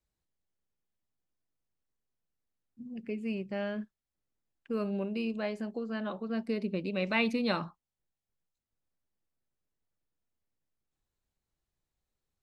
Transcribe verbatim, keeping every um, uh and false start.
Cái gì ta? Thường muốn đi bay sang quốc gia nọ quốc gia kia thì phải đi máy bay chứ nhở?